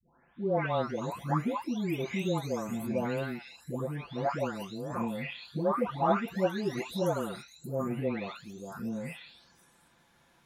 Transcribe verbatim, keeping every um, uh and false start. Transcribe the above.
이어서 관객들이 예술가가 이라는 명분 강조하고 그만큼 바람직하지 못하는 그런 의견이 왔습니다.